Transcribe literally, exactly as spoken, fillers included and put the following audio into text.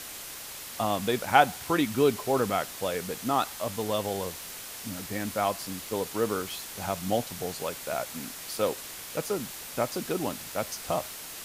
Um, they've had pretty good quarterback play, but not of the level of, you know, Dan Fouts and Phillip Rivers to have multiples like that. And so that's a that's a good one. That's tough.